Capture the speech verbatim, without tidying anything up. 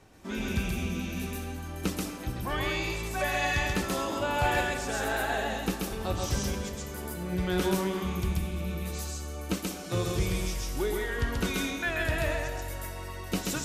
Me brings back a lifetime of sweet memories. The beach where